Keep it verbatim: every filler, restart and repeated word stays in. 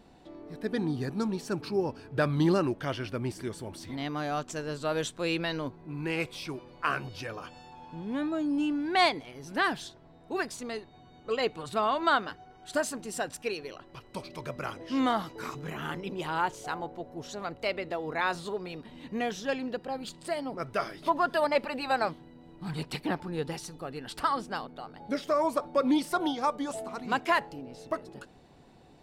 Ja tebe nijednom nisam čuo da Milanu kažeš da misli o svom sinu. Nemoj oca da zoveš po imenu. Neću, Anđela. Nemoj ni mene, znaš. Uvek si me lepo zvao mama. Šta sam ti sad skrivila? Pa to što ga braniš. Ma, kao branim, ja samo pokušavam tebe da urazumim. Ne želim da praviš scenu. Ma daj. Pogotovo ne pred Ivanom. On je tek napunio deset godina. Šta on zna o tome? Da šta on zna? Pa nisam ni ja bio stariji. Ma kad ti nisi? Pa...